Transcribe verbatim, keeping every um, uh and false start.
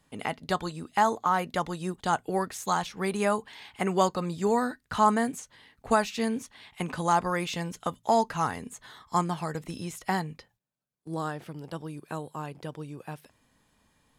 and at W L I W dot org slash radio and welcome your comments, questions, and collaborations of all kinds on the Heart of the East End. Live from the W L I W F